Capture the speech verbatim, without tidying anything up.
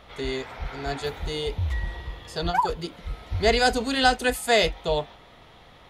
te. Mannaggia te. Sono ancora di... Mi è arrivato pure l'altro effetto.